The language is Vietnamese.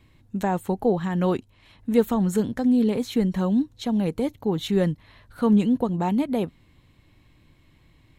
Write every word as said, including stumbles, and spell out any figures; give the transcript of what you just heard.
Và phố cổ Hà Nội, việc phỏng dựng các nghi lễ truyền thống trong ngày Tết cổ truyền không những quảng bá nét đẹp